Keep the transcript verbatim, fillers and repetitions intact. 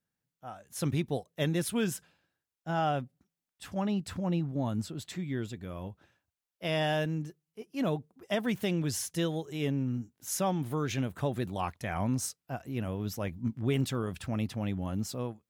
uh, some people, and this was uh, twenty twenty-one, so it was two years ago, and you know, everything was still in some version of COVID lockdowns. Uh, you know, it was like winter of twenty twenty-one. So